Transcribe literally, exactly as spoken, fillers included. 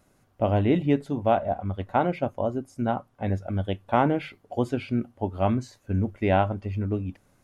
Parallel hierzu war er amerikanischer Vorsitzender eines amerikanisch-russischen Programms für nukleare Technologie.